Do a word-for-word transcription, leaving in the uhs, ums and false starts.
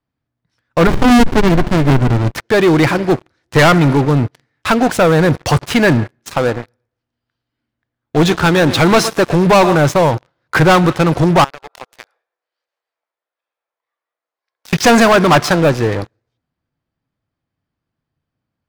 어느 플랫폼이 이렇게 얘기하더라고요. 특별히 우리 한국, 대한민국은, 한국 사회는 버티는 사회를. 오죽하면 젊었을 때 공부하고 나서 그 다음부터는 공부 안 하고 버텨요. 직장 생활도 마찬가지예요.